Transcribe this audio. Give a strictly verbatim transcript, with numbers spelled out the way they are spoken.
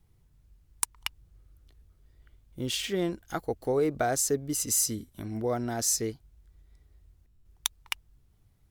Nhwiren akɔkɔɔ ebaasa bi sisi mboa no ase.